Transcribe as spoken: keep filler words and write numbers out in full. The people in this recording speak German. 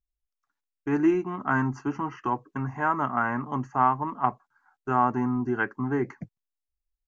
Wir legen einen Zwischenstopp in Herne ein und fahren ab da den direkten Weg.